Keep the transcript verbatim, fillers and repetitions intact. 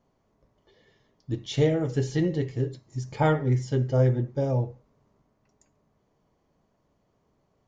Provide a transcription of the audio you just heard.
The chair of the syndicate is currently Sir David Bell.